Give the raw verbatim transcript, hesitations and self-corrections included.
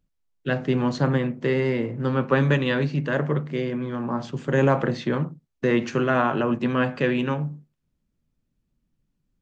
Lastimosamente no me pueden venir a visitar porque mi mamá sufre de la presión. De hecho, la, la última vez que vino